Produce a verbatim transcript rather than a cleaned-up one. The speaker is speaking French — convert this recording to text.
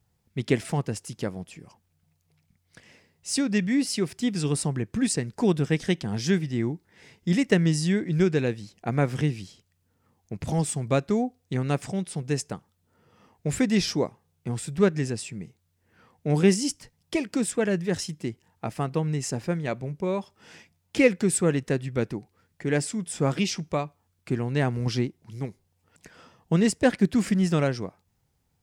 Mais quelle fantastique aventure! Si au début, Sea of Thieves ressemblait plus à une cour de récré qu'à un jeu vidéo, il est à mes yeux une ode à la vie, à ma vraie vie. On prend son bateau et on affronte son destin. On fait des choix et on se doit de les assumer. On résiste quelle que soit l'adversité afin d'emmener sa famille à bon port, quel que soit l'état du bateau, que la soute soit riche ou pas, que l'on ait à manger ou non. On espère que tout finisse dans la joie.